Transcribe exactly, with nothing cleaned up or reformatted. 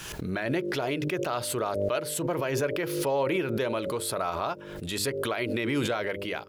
میں نے کلائنٹ کے تاثرات پر سپروائزر کے فوری رد عمل کو سراہا، جسے کلائنٹ نے بھی اجاگر کیا۔